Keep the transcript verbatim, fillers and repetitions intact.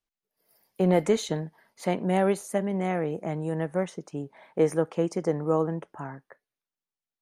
In addition, Saint Mary's Seminary and University is located in Roland Park.